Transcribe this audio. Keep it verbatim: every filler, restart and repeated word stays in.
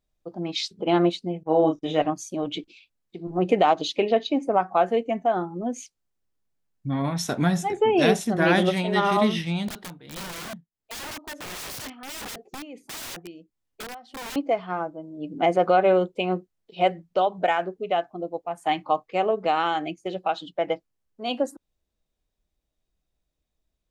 ou também extremamente nervoso, já era um senhor de, de muita idade, acho que ele já tinha, sei lá, quase oitenta anos. Nossa, mas Mas é essa isso, amigo, no idade ainda final, dirigindo também, né? é uma coisa muito errada aqui, sabe? Eu acho muito errado, amigo, mas agora eu tenho redobrado o cuidado quando eu vou passar em qualquer lugar, nem que seja faixa de pedestre, nem que eu